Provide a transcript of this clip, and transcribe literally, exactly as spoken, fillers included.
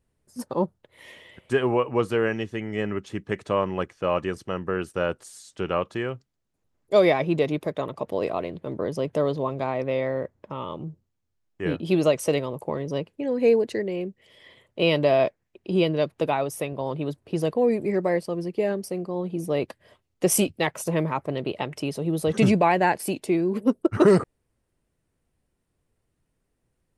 So Did, was there anything in which he picked on like the audience members that stood out to you? oh yeah, he did. He picked on a couple of the audience members. Like there was one guy there. Um, he Yeah. he was like sitting on the corner. He's like, you know, hey, what's your name? And uh, he ended up the guy was single, and he was he's like, oh, you're here by yourself? He's like, yeah, I'm single. He's like, the seat next to him happened to be empty, so he was like, did you buy that seat too?